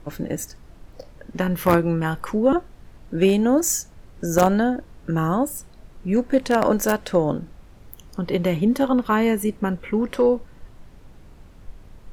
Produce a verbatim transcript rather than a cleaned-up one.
offen ist. Dann folgen Merkur, Venus, Sonne, Mars, Jupiter und Saturn. Und in der hinteren Reihe sieht man Pluto,